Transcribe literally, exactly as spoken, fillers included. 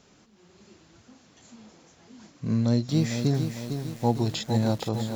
найди фильм облачный атлас